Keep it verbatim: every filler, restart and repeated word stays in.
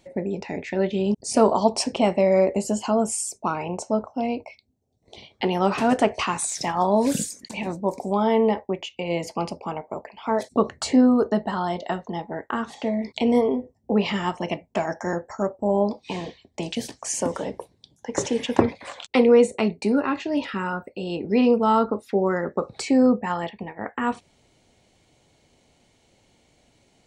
for the entire trilogy. So all together, this is how the spines look like. And I love how it's like pastels. We have book one, which is Once Upon a Broken Heart. Book two, The Ballad of Never After. And then we have like a darker purple, and they just look so good next to each other. Anyways, I do actually have a reading vlog for book two, Ballad of Never After.